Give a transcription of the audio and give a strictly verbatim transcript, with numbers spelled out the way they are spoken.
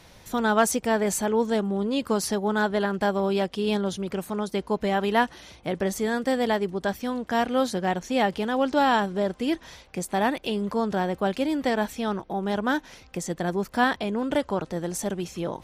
Zona básica de salud de Muñico, según ha adelantado hoy aquí en los micrófonos de COPE Ávila el presidente de la Diputación, Carlos García, quien ha vuelto a advertir que estarán en contra de cualquier integración o merma que se traduzca en un recorte del servicio.